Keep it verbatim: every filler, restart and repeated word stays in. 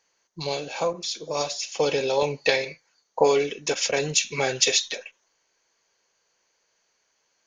Mulhouse was for a long time called the French Manchester.